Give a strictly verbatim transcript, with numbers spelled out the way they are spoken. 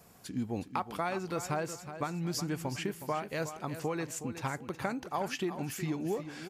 Zur Übung. Abreise, das heißt, wann müssen wir vom Schiff, war erst am vorletzten Tag bekannt. Aufstehen um vier Uhr.